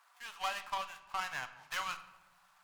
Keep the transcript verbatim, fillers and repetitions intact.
Here's why they call this pineapple. There was